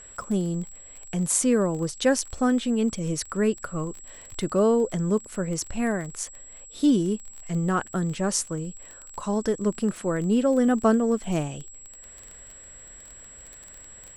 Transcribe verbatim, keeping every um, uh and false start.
clean, and Cyril was just plunging into his greatcoat to go and look for his parents. He, and not unjustly, called it looking for a needle in a bundle of hay.